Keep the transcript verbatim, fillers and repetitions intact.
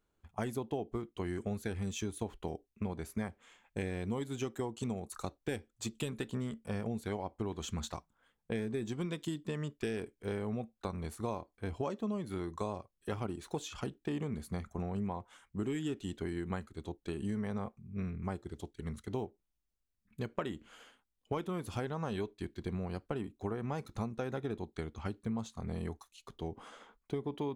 アイゾトープという音声編集ソフトのですね、えー、ノイズ除去機能を使って実験的に、えー、音声をアップロードしました。えー、で、自分で聞いてみて、えー、思ったんですが、えー、ホワイトノイズがやはり少し入っているんですね。この今、ブルーイエティというマイクで撮って、有名な、うん、マイクで撮っているんですけど、やっぱりホワイトノイズ入らないよって言ってても、やっぱりこれマイク単体だけで撮ってると入ってましたね。よく聞くと。ということ